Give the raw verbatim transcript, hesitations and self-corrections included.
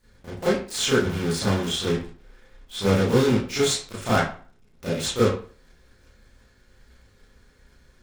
quite certain he was sound asleep, so that it wasn't just the fact that he spoke.